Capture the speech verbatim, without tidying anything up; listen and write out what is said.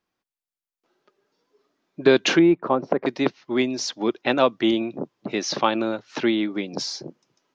The three consecutive wins would end up being his final three wins.